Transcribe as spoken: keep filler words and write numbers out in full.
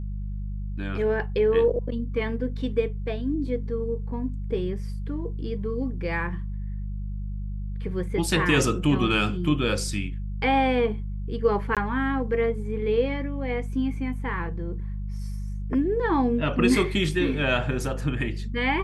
né? Eu, É, eu entendo que depende do contexto e do lugar que você com tá. certeza, Então, tudo, né? assim, Tudo é assim. é igual falam, ah, o brasileiro é assim, assim, assado. Não, É, por isso eu quis. de- É, exatamente. né?